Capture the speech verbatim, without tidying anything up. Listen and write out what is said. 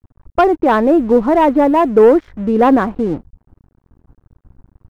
पण त्याने गुहराजाला दोष दिला नाही.